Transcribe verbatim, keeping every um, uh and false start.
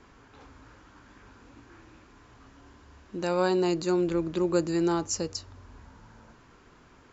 давай найдем друг друга двенадцать